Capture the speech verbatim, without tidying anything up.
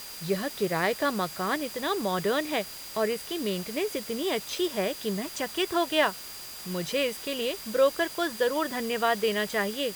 यह किराए का मकान इतना मॉडर्न है और इसकी मेंटेनेंस इतनी अच्छी है कि मैं चकित हो गया। मुझे इसके लिए ब्रोकर को ज़रूर धन्यवाद देना चाहिए।